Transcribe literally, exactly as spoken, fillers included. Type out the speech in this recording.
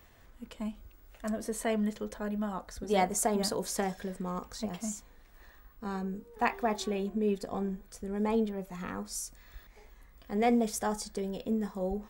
Okay. And it was the same little tiny marks, was yeah, it? Yeah, the same yeah. sort of circle of marks, yes. Okay. Um, that gradually moved on to the remainder of the house. And then they've started doing it in the hall.